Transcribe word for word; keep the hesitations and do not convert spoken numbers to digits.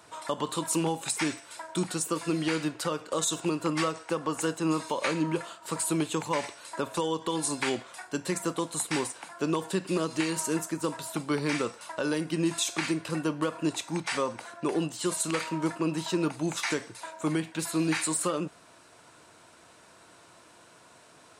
aber trotzdem hoffe ich's nicht. Du tust nach nem Jahr den Takt, Arsch auf meinen Lakt, aber seit etwa einem Jahr fuckst du mich auch ab. Der Flow hat Down-Syndrom, der Text hat Autismus, denn auf Titten A D S insgesamt bist du behindert. Allein genetisch bedingt kann der Rap nicht gut werden, nur um dich auszulachen wird man dich in eine Booth stecken. Für mich bist du nicht so sein.